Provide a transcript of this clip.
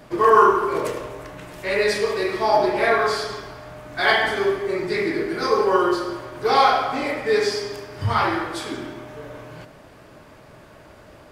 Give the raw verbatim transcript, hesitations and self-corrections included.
verb form. And it's what they call the aorist active indicative. In other words, God did this prior to.